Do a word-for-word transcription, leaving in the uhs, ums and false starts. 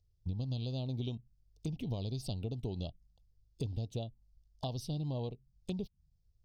നിമ നല്ലതാണെങ്കിലും എനിക്ക് വളരെ സങ്കടം തോന്നുക. എന്താച്ചാ അവസാനം അവർ എൻ്റെ